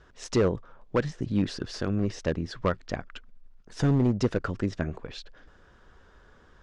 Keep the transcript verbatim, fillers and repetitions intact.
Still, what is the use of so many studies worked out, so many difficulties vanquished?